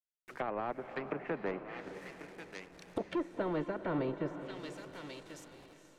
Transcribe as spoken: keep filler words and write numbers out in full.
escalada sem precedentes. O que são exatamente, são exatamente